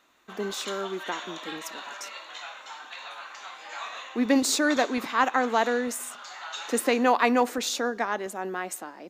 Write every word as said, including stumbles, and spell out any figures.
we've been sure we've gotten things right. We've been sure that we've had our letters to say, no, I know for sure God is on my side.